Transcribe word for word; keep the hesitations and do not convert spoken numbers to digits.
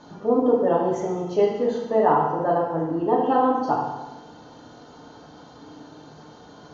punto per ogni semicerchio superato dalla pallina che ha lanciato.